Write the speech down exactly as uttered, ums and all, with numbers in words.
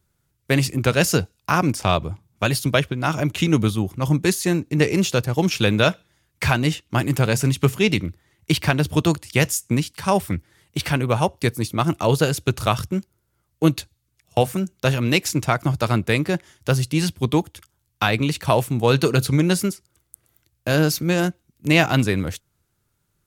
Wenn ich Interesse abends habe, weil ich zum Beispiel nach einem Kinobesuch noch ein bisschen in der Innenstadt herumschlender, kann ich mein Interesse nicht befriedigen. Ich kann das Produkt jetzt nicht kaufen. Ich kann überhaupt jetzt nicht machen, außer es betrachten und hoffen, dass ich am nächsten Tag noch daran denke, dass ich dieses Produkt eigentlich kaufen wollte oder zumindest es mir näher ansehen möchte.